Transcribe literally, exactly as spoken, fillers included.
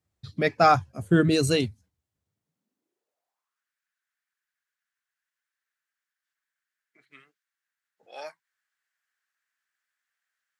Como é que tá a firmeza aí? Uhum. Ó,